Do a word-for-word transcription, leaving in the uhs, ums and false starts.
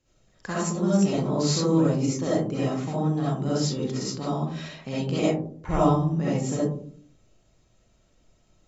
Customers can also register their phone numbers with the store and get prompt